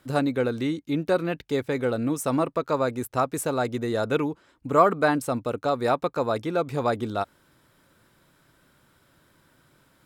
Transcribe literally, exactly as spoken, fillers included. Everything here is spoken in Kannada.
ರಾಜಧಾನಿಗಳಲ್ಲಿ ಇಂಟರ್ನೆಟ್ ಕೆಫೆಗಳನ್ನು ಸಮರ್ಪಕವಾಗಿ ಸ್ಥಾಪಿಸಲಾಗಿದೆಯಾದರೂ ಬ್ರಾಡ್ ಬ್ಯಾಂಡ್ ಸಂಪರ್ಕ ವ್ಯಾಪಕವಾಗಿ ಲಭ್ಯವಾಗಿಲ್ಲ.